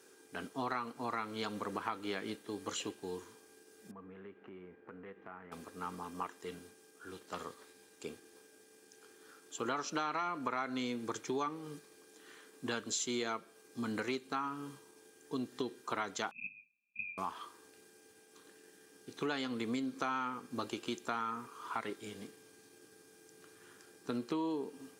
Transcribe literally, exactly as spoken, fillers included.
Dan orang-orang yang berbahagia itu bersyukur memiliki pendeta yang bernama Martin Luther King. Saudara-saudara berani berjuang dan siap menderita untuk kerajaan Allah. Itulah yang diminta bagi kita hari ini. Tentu